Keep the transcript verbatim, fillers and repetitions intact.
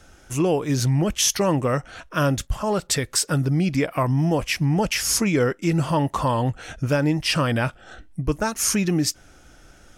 of law is much stronger, and politics and the media are much, much freer in Hong Kong than in China. But that freedom is